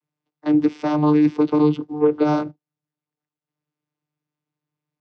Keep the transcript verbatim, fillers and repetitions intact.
And the family photos were gone.